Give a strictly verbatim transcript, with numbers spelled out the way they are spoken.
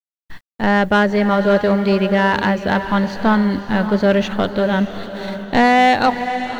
بعضی موضوعات عمده دیگه از افغانستان گزارش خواهد دادن.